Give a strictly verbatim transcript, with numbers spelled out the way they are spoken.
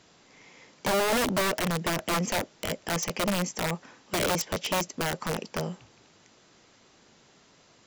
The wallet, ball and a belt ends up at a second-hand store where it is purchased by a collector.